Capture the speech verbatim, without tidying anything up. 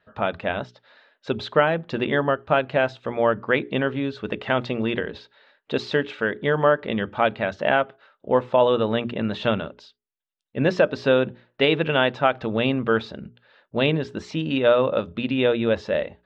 podcast. Subscribe to the Earmark Podcast for more great interviews with accounting leaders. Just search for Earmark in your podcast app or follow the link in the show notes. In this episode, David and I talked to Wayne Berson. Wayne is the C E O of B D O U S A.